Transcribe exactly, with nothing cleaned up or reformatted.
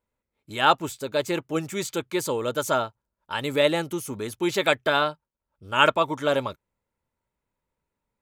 ह्या पुस्तकाचेर पंचवीस टक्के सवलत आसा आनी वेल्यान तूं सुबेज पयशे काडटा? नाडपाक उठला रे म्हाका.